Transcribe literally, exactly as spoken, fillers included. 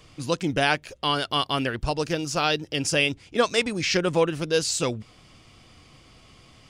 is looking back on on the Republican side and saying, you know, maybe we should have voted for this, so